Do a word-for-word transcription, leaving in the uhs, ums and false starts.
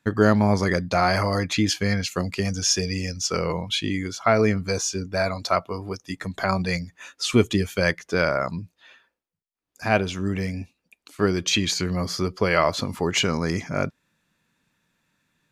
her grandma's like a diehard Chiefs fan, is from Kansas City, and so she was highly invested. That on top of with the compounding Swiftie effect, um, had us rooting for the Chiefs through most of the playoffs, unfortunately. Uh,